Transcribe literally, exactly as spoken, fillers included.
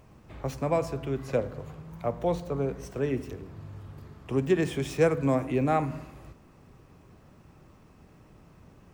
основал Святую Церковь, апостолы-строители трудились усердно, и нам